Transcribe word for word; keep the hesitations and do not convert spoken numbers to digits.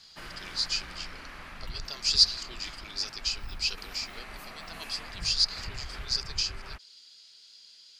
których skrzywdziłem. Pamiętam wszystkich ludzi, których za te krzywdy przeprosiłem i pamiętam absolutnie wszystkich ludzi, których za te krzywdy